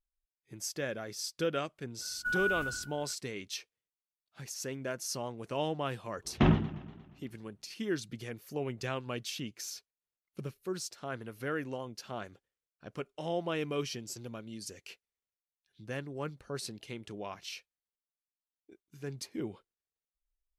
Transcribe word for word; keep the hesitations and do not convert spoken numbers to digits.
Instead, I stood up and stood on a small stage. I sang that song with all my heart, even when tears began flowing down my cheeks. For the first time in a very long time, I put all my emotions into my music. And then one person came to watch. Then two.